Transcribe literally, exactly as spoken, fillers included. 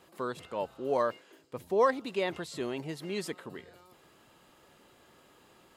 first Gulf War before he began pursuing his music career.